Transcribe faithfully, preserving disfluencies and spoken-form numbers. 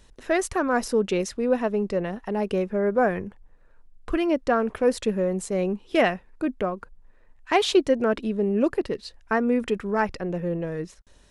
The first time I saw Jess, we were having dinner, and I gave her a bone, putting it down close to her and saying, "Here, good dog." As she did not even look at it, I moved it right under her nose.